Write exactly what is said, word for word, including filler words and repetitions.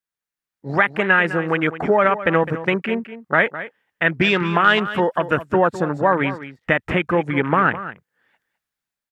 recognizing when you're caught up in overthinking, right? And being mindful of the thoughts and worries that take over your mind.